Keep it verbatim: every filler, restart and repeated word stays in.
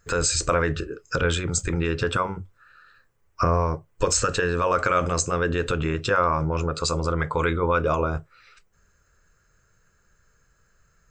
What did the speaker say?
teda si spraviť režim s tým dieťaťom. A v podstate veľakrát nás navedie to dieťa a môžeme to samozrejme korigovať, ale